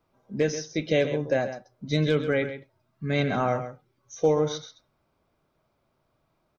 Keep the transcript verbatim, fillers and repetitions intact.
despicable that gingerbread men are forced